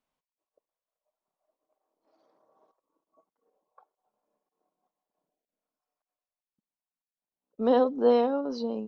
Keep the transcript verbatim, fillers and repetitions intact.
Meu Deus, gente.